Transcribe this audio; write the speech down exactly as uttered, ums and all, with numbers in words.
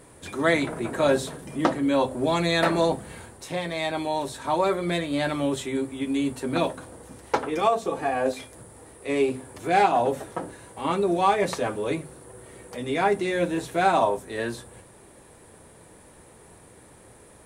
It's great because you can milk one animal, ten animals, however many animals you, you need to milk. It also has a valve on the Y assembly, and the idea of this valve is